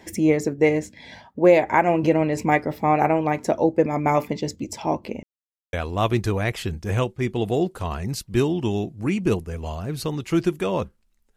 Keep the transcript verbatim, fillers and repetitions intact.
years of this where I don't get on this microphone. I don't like to open my mouth and just be talking. Our Love into Action to help people of all kinds build or rebuild their lives on the truth of God.